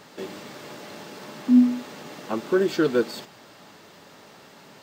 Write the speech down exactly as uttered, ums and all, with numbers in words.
I'm pretty sure that's